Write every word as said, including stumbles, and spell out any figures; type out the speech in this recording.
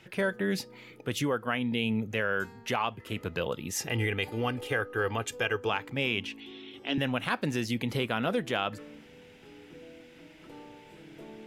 characters, but you are grinding their job capabilities, and you're going to make one character a much better black mage. And then what happens is you can take on other jobs.